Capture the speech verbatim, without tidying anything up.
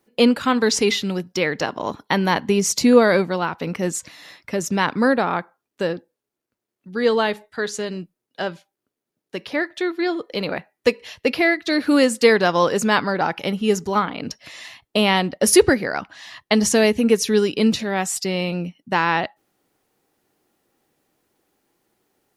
in conversation with Daredevil, and that these two are overlapping because because Matt Murdock, the real life person of the character real anyway, the the character who is Daredevil is Matt Murdock, and he is blind and a superhero. And so I think it's really interesting that